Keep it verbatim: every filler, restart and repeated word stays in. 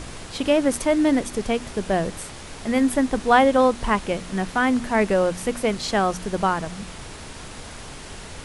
She gave us ten minutes to take to the boats, and then sent the blighted old packet and a fine cargo of six-inch shells to the bottom.